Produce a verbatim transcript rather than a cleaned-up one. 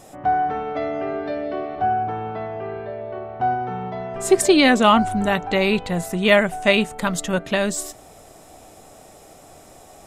Sixty years on from that date, as the year of faith comes to a close,